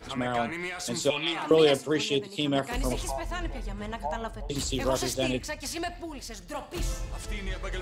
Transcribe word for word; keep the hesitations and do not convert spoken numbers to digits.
Maryland. And so I really appreciate the team effort from agency represented.